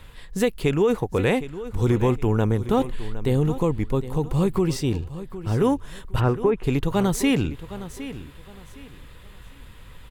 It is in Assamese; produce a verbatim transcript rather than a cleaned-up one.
যে খেলুৱৈসকলে ভলীবল টুৰ্ণামেণ্টত তেওঁলোকৰ বিপক্ষক ভয় কৰিছিল আৰু ভালকৈ খেলি থকা নাছিল।